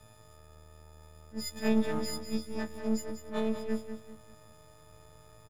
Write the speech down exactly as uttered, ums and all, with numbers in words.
The stranger